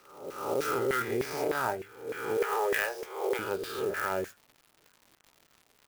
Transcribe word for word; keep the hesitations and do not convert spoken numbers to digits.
Sky， S 它是 I。